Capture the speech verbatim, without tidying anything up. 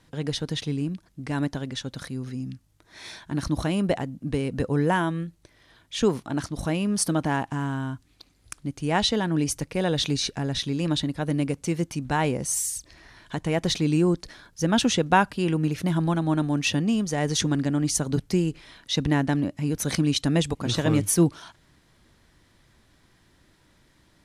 הרגשות השליליים, גם את הרגשות החיוביים. אנחנו חיים ב- ב- בעולם, שוב, אנחנו חיים, זאת אומרת, הנטייה שלנו להסתכל על, השליל, על השלילים, מה שנקרא the negativity bias, הטיית השליליות, זה משהו שבא כאילו מלפני המון המון המון שנים, זה היה איזשהו מנגנון הישרדותי, שבני אדם היו צריכים להשתמש בו, כאשר נכון. הם יצאו